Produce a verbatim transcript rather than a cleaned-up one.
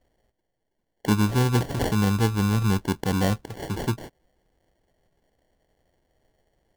Et les heures de la semaine à venir n'étaient pas là pour ce